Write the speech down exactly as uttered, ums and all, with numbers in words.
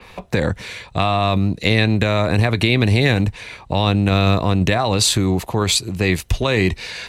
up there um, and uh, and have a game in hand on uh, on Dallas, who of course they've played.